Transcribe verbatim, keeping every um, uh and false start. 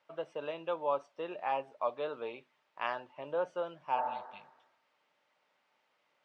The cylinder was still as Ogilvy and Henderson had left it.